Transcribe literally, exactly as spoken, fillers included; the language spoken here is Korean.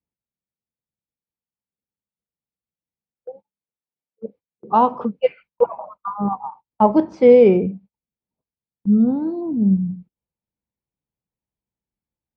아, 그게 그거구나. 아, 그치. 음.